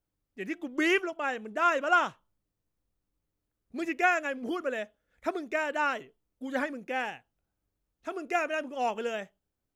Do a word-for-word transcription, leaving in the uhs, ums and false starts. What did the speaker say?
อย่างที่กูบีฟลงไปมึงได้ปะล่ะมึงจะแก้ไงมึงพูดมาเลยถ้ามึงแก้ได้กูจะให้มึงแก้ถ้ามึงแก้ไม่ได้มึงออกไปเลย